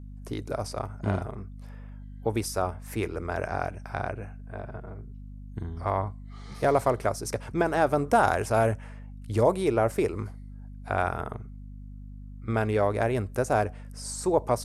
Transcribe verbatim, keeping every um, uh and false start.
tidlösa. Mm. Um, och vissa filmer är, är uh, mm. ja, i alla fall klassiska. Men även där, så här, jag gillar film. Uh, men jag är inte så här så pass